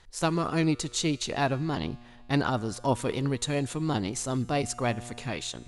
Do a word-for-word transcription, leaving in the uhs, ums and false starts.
Some are only to cheat you out of money, and others offer in return for money some base gratification.